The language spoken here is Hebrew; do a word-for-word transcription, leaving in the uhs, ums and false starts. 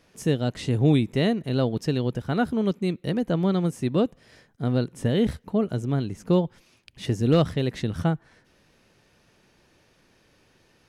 רוצה רק שהוא ייתן, אלא הוא רוצה לראות איך אנחנו נותנים, באמת המון המון סיבות, אבל צריך כל הזמן לזכור שזה לא החלק שלך,